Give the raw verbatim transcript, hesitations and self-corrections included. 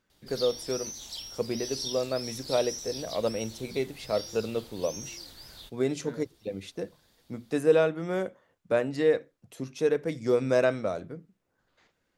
Amerika'da atıyorum kabilede kullanılan müzik aletlerini adam entegre edip şarkılarında kullanmış. Bu beni çok Evet. etkilemişti. Müptezel albümü bence Türkçe rap'e yön veren bir albüm.